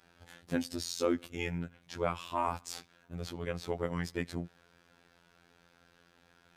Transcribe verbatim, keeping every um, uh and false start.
tends to soak in to our heart. And that's what we're going to talk about when we speak to